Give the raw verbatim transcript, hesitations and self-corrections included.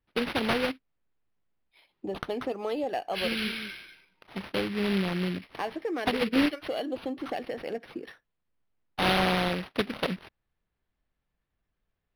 سبنسر ميه. ده سبنسر ميه؟ لا برضه. ازاي دي بنعمله؟ على فكره ما عنديش كام سؤال، بس انتي سالتي اسئله كتير. اه كده